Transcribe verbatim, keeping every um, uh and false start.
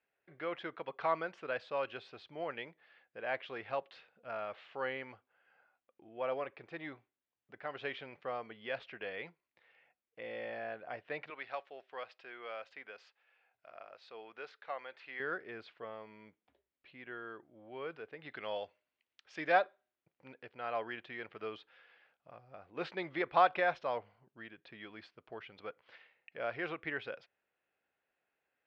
Go to a couple comments that I saw just this morning that actually helped uh, frame what I want to continue the conversation from yesterday, and I think it'll be helpful for us to uh, see this. Uh, so this comment here is from Peter Woods. I think you can all see that. If not, I'll read it to you, and for those uh, listening via podcast, I'll read it to you, at least the portions. But uh, here's what Peter says.